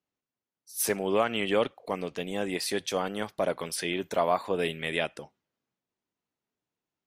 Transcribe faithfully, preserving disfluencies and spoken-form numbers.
Se mudó a New York cuando tenía dieciocho años para conseguir trabajo de inmediato.